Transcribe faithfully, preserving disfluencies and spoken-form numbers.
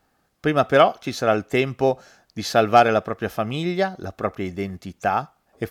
Prima però ci sarà il tempo di salvare la propria famiglia, la propria identità e